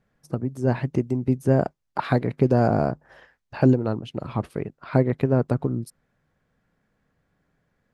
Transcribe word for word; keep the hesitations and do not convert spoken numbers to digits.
اسطى بيتزا، حتة دين بيتزا، حاجة كده تحل من على المشنقة حرفيا، حاجة كده تاكل.